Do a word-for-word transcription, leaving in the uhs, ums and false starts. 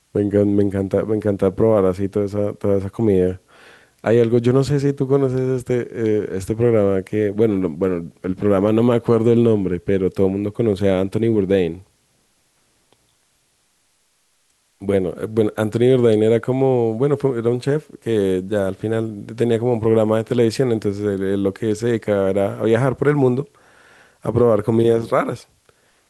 Me encanta, me encanta, me encanta probar así toda esa, toda esa comida. Hay algo, yo no sé si tú conoces este, eh, este programa que, bueno, no- bueno, el programa no me acuerdo el nombre, pero todo el mundo conoce a Anthony Bourdain. Bueno, eh, bueno, Anthony Bourdain era como, bueno, fue- era un chef que ya al final tenía como un programa de televisión, entonces él, él lo que se dedicaba era a viajar por el mundo a probar comidas raras.